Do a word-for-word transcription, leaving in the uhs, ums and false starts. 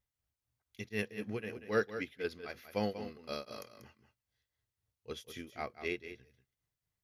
It didn't it wouldn't work because my phone, um, was too outdated.